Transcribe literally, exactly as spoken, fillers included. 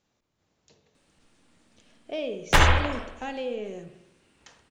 эй салют али